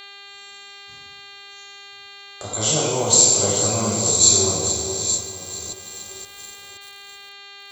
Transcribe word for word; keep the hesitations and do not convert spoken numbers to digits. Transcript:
Покажи новости про экономику за сегодня.